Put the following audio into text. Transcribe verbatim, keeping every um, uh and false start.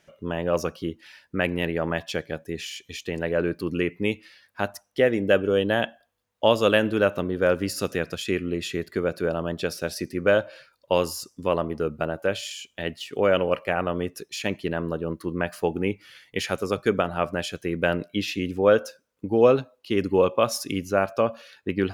meg az, aki megnyeri a meccseket, és, és tényleg elő tud lépni. Hát Kevin De Bruyne, az a lendület, amivel visszatért a sérülését követően a Manchester Citybe, az valami döbbenetes, egy olyan orkán, amit senki nem nagyon tud megfogni, és hát az a Kopenhagen esetében is így volt. Gól, két gólpassz, így zárta, végül